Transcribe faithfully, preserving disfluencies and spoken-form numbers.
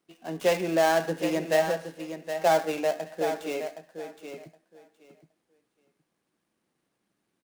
an deithú lá a bhí an bheithe gar mhíle a cuairde.